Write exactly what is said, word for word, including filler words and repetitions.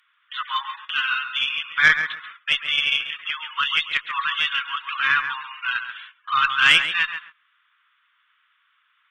among the, the impacts with the new emerging technologies are going to have on, uh, on life and